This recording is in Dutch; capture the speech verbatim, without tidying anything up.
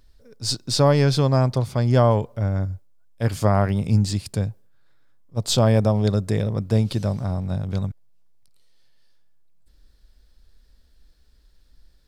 Z- zou je zo'n aantal van jouw uh, ervaringen, inzichten, wat zou je dan willen delen? Wat denk je dan aan, uh, Willem?